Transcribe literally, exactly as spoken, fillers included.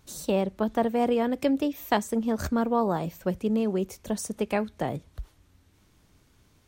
Gellir bod arferion y gymdeithas ynghylch marwolaeth wedi newid dros y degawdau.